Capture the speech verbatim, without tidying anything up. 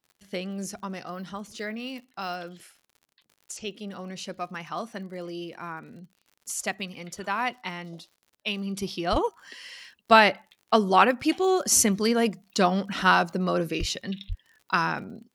things on my own health journey of taking ownership of my health and really um, stepping into that and aiming to heal. But a lot of people simply like don't have the motivation. Um,